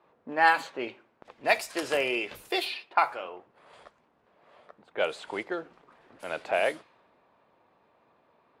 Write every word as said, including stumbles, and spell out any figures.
Nasty. Next is a fish taco. It's got a squeaker and a tag.